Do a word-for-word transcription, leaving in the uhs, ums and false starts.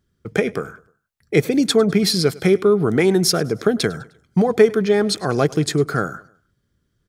The paper. If any torn pieces of paper remain inside the printer, more paper jams are likely to occur.